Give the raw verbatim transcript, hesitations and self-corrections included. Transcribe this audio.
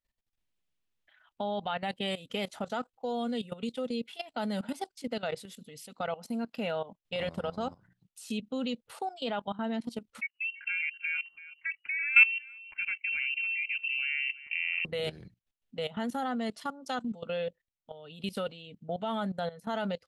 어, 만약에 이게 저작권을 요리조리 피해가는 회색 지대가 있을 수도 있을 거라고 생각해요. 예를 들어서 아, 지브리 풍이라고 하면 사실 풍, 네. 네, 한 사람의 창작물을 어, 이리저리 모방한다는 사람의